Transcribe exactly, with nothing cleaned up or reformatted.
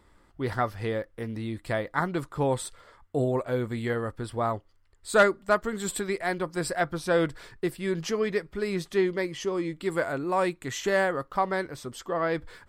we have here in the U K, and of course all over Europe as well. So that brings us to the end of this episode. If you enjoyed it, please do make sure you give it a like, a share, a comment, a subscribe,